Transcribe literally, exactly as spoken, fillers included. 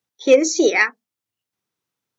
填写